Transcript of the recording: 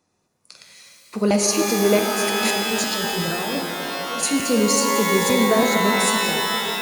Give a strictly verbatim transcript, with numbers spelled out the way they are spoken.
Pour la suite de la discussion post-cathédrale, consultez le site des élevages mexicains.